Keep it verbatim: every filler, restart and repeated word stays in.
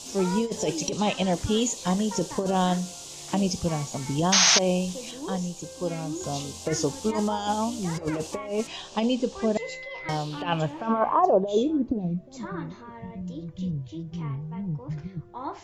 For you, it's like to get my inner peace, I need to put on, I need to put on some Beyonce. I need to put on some Peso Pluma. I need to put on um, Donna Summer. I don't know. You need to put on.